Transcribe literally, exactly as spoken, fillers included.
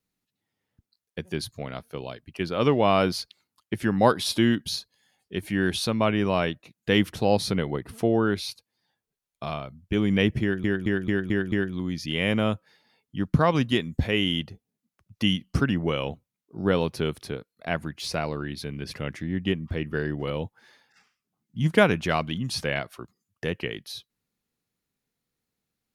at this point, I feel like. Because otherwise, if you're Mark Stoops, if you're somebody like Dave Clawson at Wake Forest, uh, Billy Napier here, here, here, here, here, Louisiana, you're probably getting paid de- pretty well relative to average salaries in this country. You're getting paid very well. You've got a job that you can stay at for decades.